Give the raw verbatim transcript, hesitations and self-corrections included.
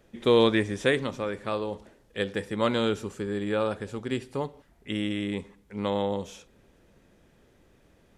Benedicto dieciséis nos ha dejado el testimonio de su fidelidad a Jesucristo y nos